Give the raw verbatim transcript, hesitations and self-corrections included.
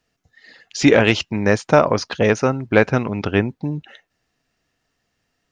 Sie errichten Nester aus Gräsern, Blättern und Rinden.